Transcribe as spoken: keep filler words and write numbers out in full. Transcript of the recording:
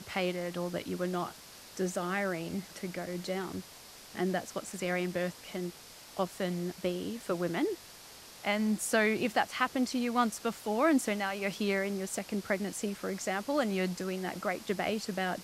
hated or that you were not desiring to go down. And that's what cesarean birth can often be for women. And so if that's happened to you once before, and so now you're here in your second pregnancy, for example, and you're doing that great debate about